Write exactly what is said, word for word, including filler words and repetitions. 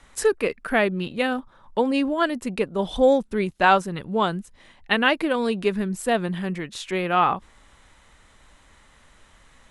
Took it, cried Mitya, only he wanted to get the whole three thousand at once, and I could only give him seven hundred straight off.